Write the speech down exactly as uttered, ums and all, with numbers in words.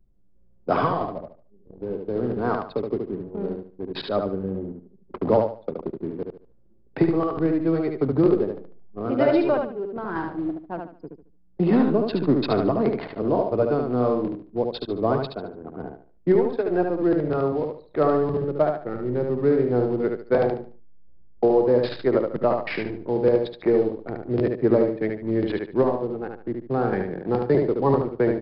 the harbour. They're, they're in and out so quickly, mm. they're, they're discovered and then forgot so quickly. That people aren't really doing it for good. Right? Is there anybody you admire in the characters? Yeah, lots of groups I like, a lot, but I don't know what sort of lifestyle they have. You also never really know what's going on in the background. You never really know whether it's them or their skill at production or their skill at manipulating music rather than actually playing it. And I think that one of the things